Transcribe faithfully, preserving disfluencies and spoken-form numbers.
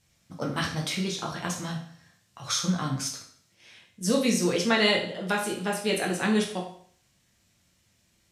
und macht natürlich auch erstmal auch schon Angst. Sowieso. Ich meine, was, was wir jetzt alles angesprochen